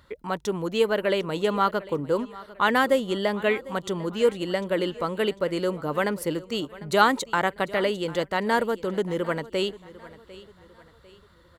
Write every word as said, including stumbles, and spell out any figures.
மற்றும் முதியவர்களை மையமாகக் கொண்டும், அனாதை இல்லங்கள் மற்றும் முதியோர் இல்லங்களில் பங்களிப்பதிலும் கவனம் செலுத்தி, ஜாஞ்ச் அறக்கட்டளை என்ற தன்னார்வ தொண்டு நிறுவனத்தை